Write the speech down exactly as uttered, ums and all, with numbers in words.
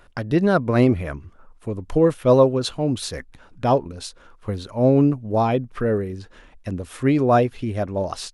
I did not blame him, for the poor fellow was homesick, doubtless, for his own wide prairies and the free life he had lost.